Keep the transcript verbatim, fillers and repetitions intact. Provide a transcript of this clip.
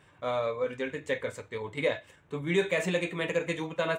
Result check कर सकते हो, ठीक है। तो वीडियो कैसी लगी कमेंट करके जो बताना